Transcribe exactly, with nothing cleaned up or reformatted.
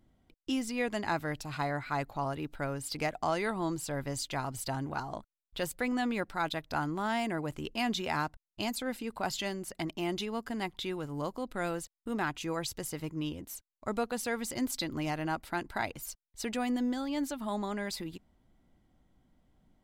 Easier than ever to hire high-quality pros to get all your home service jobs done well. Just bring them your project online or with the Angie app, answer a few questions, and Angie will connect you with local pros who match your specific needs. Or book a service instantly at an upfront price. So join the millions of homeowners who...